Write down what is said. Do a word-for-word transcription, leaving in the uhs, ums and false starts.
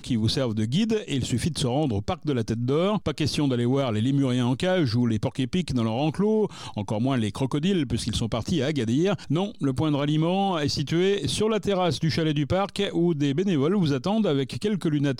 qui vous servent de guide et il suffit de se rendre au parc de la Tête d'Or. Pas question d'aller voir les lémuriens en cage ou les porcs-épics dans leur enclos, encore moins les crocodiles puisqu'ils sont partis à Agadir. Non, le point de ralliement est situé sur la terrasse du chalet du parc où des bénévoles vous attendent avec quelques lunettes